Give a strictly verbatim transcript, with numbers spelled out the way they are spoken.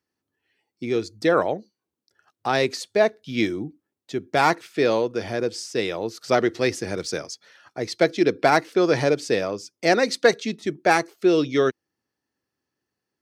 He goes, Daryl, I expect you to backfill the head of sales because I replaced the head of sales. I expect you to backfill the head of sales, and I expect you to backfill your